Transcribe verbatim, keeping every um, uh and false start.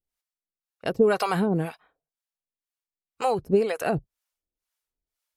Jag tror att de är här nu. Motvilligt upp.